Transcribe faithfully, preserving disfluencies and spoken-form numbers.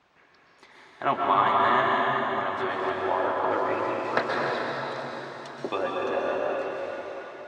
I don't mind that when I'm doing like watercolor painting, for instance, but uh,